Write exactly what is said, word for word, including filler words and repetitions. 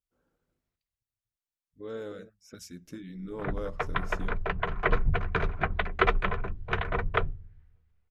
Ouais, ouais, ça c'était une horreur, ça aussi, hein.